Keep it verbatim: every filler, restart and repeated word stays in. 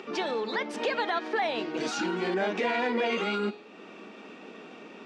Do let's give it a fling. This union again mating.